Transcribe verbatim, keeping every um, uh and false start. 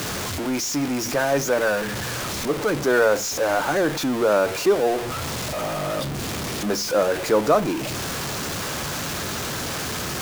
we see these guys that are look like they're uh, uh, hired to uh, kill uh, Miss uh, kill Dougie.